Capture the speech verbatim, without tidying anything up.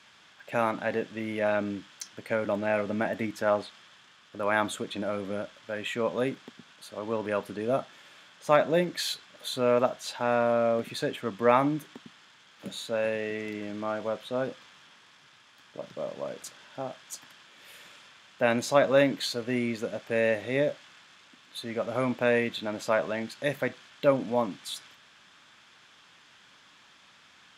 I can't edit the, um, the code on there or the meta details, although I am switching it over very shortly, so I will be able to do that. Site links, so that's how, if you search for a brand, let's say my website, Black Belt White Hat, then site links are these that appear here. So you've got the home page and then the site links. If I don't want